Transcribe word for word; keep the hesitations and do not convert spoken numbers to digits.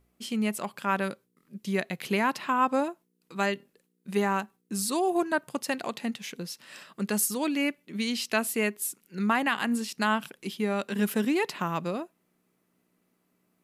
ich ihn jetzt auch gerade dir erklärt habe, weil wer so hundert Prozent authentisch ist und das so lebt, wie ich das jetzt meiner Ansicht nach hier referiert habe,